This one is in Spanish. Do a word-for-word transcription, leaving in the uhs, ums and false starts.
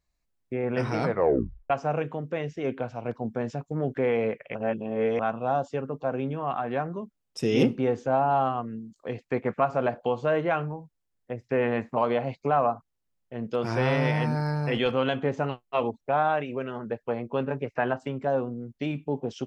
que él es Ajá. libero recompensa y el cazarrecompensa como que eh, le agarra cierto cariño a, a Django y Sí. empieza, mm, este, ¿qué pasa? La esposa de Django, este, todavía es esclava. Entonces en- Ah, ellos dos la empiezan a buscar y bueno, después encuentran que está en la finca de un tipo que es su